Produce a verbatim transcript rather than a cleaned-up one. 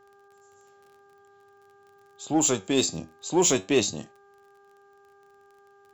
слушать песни слушать песни